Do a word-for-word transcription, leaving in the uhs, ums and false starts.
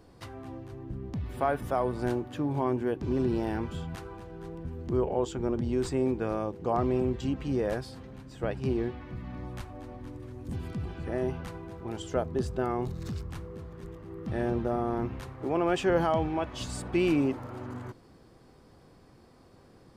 five thousand two hundred milliamps. We're also going to be using the Garmin G P S. It's right here. Okay, I'm going to strap this down, and uh, we want to measure how much speed